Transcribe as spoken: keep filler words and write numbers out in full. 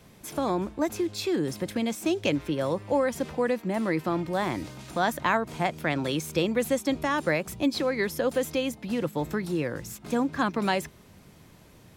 Foam lets you choose between a sink and feel or a supportive memory foam blend. Plus, our pet-friendly, stain-resistant fabrics ensure your sofa stays beautiful for years. Don't compromise